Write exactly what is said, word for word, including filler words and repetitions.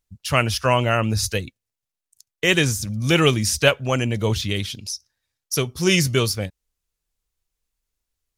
trying to strong arm the state. It is literally step one in negotiations. So please, Bills fans,